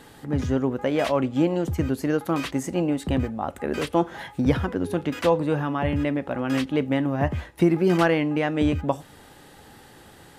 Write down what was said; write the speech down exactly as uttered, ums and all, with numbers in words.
में ज़रूर बताइए। और ये न्यूज़ थी दूसरी दोस्तों। हम तीसरी न्यूज़ की भी बात करें दोस्तों, यहाँ पे दोस्तों टिकटॉक जो है हमारे इंडिया में परमानेंटली बैन हुआ है, फिर भी हमारे इंडिया में एक बहुत